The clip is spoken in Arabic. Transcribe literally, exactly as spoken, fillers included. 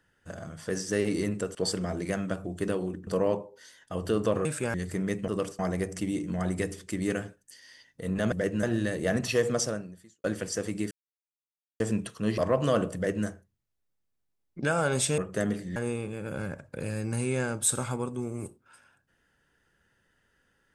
فازاي انت تتواصل مع اللي جنبك وكده والقدرات، او تقدر شايف يعني كميه ما تقدر معالجات كبيره، معالجات كبيره. انما بعدنا ال- يعني انت شايف مثلا إن في سؤال فلسفي جه، شايف ان التكنولوجيا قربنا ولا بتبعدنا لا انا شايف ولا بتعمل؟ يعني آه، آه، ان هي بصراحة برضو